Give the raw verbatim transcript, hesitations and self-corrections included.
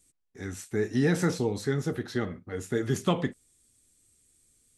Este, y es eso, ciencia ficción, este, distópica.